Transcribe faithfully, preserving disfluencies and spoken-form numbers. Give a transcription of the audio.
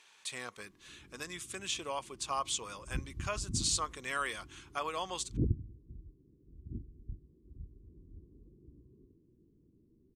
tamp it, and then you finish it off with topsoil. And because it's a sunken area, I would almost